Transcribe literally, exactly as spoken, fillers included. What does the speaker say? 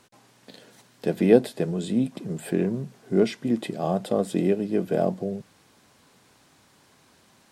Der Wert der Musik im Film, Hörspiel, Theater, Serie, Werbung